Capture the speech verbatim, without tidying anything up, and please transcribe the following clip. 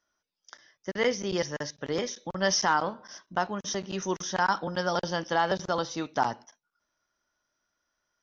Tres dies després, un assalt va aconseguir forçar una de les entrades de la ciutat.